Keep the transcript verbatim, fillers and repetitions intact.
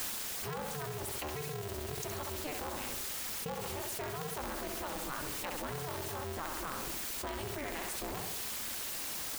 I'll practice everything you need to help you get going. Let's start off summer with Peloton at one peloton dot com. Planning for your next trip?